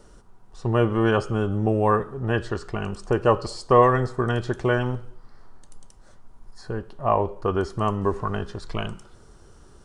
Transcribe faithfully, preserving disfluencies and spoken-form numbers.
So maybe we just need more nature's claims. Take out the stirrings for nature claim. Take out the dismember for nature's claim.